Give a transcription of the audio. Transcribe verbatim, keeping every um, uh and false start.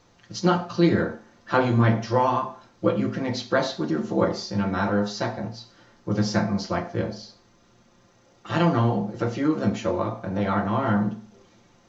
It's not clear how you might draw what you can express with your voice in a matter of seconds with a sentence like this. I don't know if a few of them show up and they aren't armed.